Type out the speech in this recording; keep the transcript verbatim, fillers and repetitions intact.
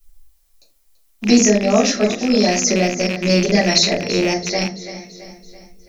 Bizonyos, hogy újjászületek még nemesebb életre.